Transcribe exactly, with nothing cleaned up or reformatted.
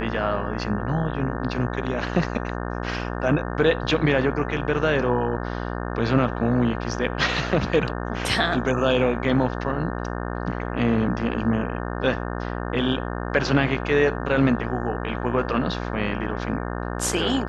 ella diciendo, no, yo no, yo no quería. Tan bre- yo, mira, yo creo que el verdadero, puede sonar como muy equis de, pero el verdadero Game of Thrones, eh, di- me- eh, el personaje que realmente jugó el Juego de Tronos fue Littlefinger. Creo, Sí,